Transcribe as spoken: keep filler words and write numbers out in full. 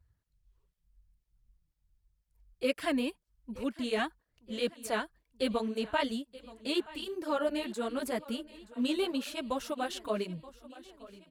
এখানে ভুটিয়া, লেপচা এবং নেপালি এই তিন ধরনের জনজাতি মিলেমিশে বসবাস করেন।